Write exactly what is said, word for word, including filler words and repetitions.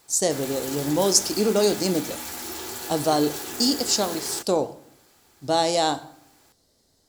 זה, ולרמוז כאילו לא יודעים את זה. אבל אי אפשר לפתור בעיה